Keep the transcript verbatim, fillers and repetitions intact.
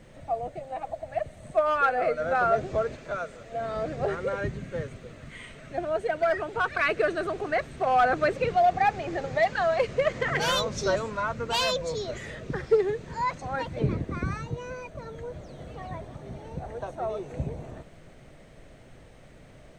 Você falou que não era pra comer fora, não, não era pra comer fora de casa. Não, não. Na área de festa. Ele falou assim, amor, vamos pra praia que hoje nós vamos comer fora. Foi isso que ele falou pra mim, você não veio não, hein? Não, não saiu nada da minha boca. Oi, filho. Tá muito sol aqui. Tá muito sol aqui.